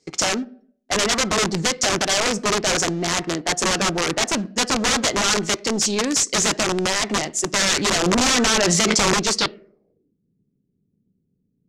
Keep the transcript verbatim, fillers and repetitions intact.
victim. And I never believed victim, but I always believed I was a magnet. That's another word. That's a that's a word that non-victims use, is that they're magnets. That they're, you know, we are not a victim. We just